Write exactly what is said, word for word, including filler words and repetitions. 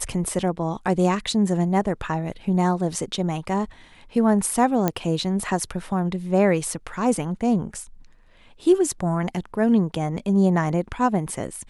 considerable are the actions of another pirate who now lives at Jamaica, who on several occasions has performed very surprising things. He was born at Groningen in the United Provinces,